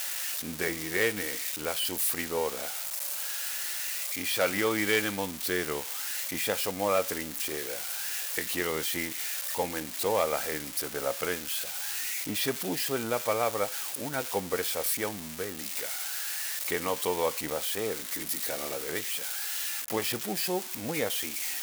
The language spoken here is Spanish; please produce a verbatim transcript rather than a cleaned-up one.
de Irene la sufridora. Y salió Irene Montero y se asomó a la trinchera, que quiero decir, comentó a la gente de la prensa, y se puso en la palabra una conversación bélica, que no todo aquí va a ser criticar a la derecha, pues se puso muy así,